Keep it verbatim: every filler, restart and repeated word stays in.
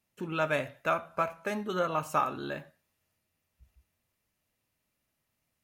sulla vetta partendo dalla Salle.